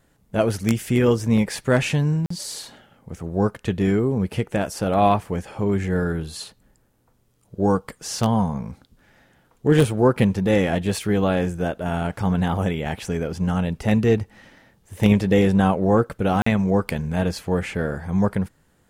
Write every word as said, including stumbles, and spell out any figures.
That was Lee Fields and the Expressions with Work to Do. And we kicked that set off with Hozier's Work Song. We're just working today. I just realized that uh, commonality, actually, that was not intended. The theme today is not work, but I am working, that is for sure. I'm working